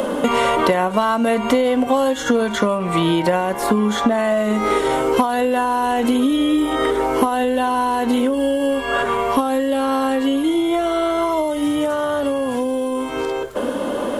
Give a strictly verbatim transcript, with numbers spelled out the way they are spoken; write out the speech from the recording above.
Der war mit dem Rollstuhl schon wieder zu schnell. Holladi, holladi, ho, holladi, ja, ja, ho.